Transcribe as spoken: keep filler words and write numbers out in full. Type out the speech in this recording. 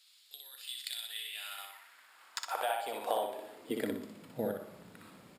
Or if you've got a, uh, a vacuum pump, you can, or